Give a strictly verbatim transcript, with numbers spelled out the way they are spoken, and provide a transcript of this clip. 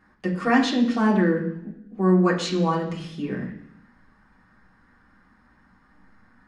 The crash and clatter were what she wanted to hear.